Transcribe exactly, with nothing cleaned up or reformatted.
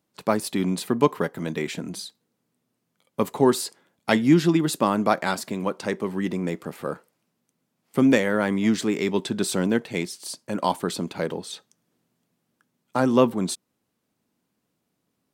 by students for book recommendations. Of course, I usually respond by asking what type of reading they prefer. From there, I'm usually able to discern their tastes and offer some titles. I love when